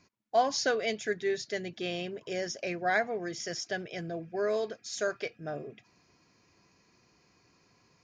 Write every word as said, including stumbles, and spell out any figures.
Also introduced in the game is a rivalry system in the World Circuit mode.